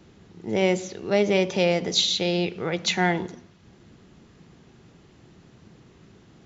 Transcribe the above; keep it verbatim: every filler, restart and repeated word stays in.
This visited she returned.